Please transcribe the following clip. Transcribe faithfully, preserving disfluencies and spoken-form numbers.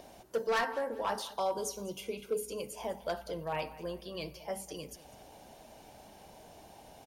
The blackbird watched all this from the tree, twisting its head left and right, blinking and testing its